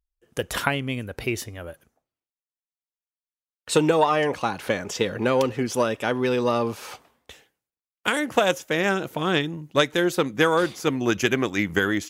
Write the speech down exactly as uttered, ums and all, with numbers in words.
the timing and the pacing of it. So no Ironclad fans here. No one who's like, I really love Ironclad's fan. Fine. Like there's some, there are some legitimately very